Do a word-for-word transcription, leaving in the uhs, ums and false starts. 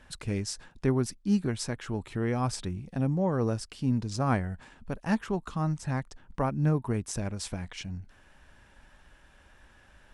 case, there was eager sexual curiosity and a more or less keen desire, but actual contact brought no great satisfaction.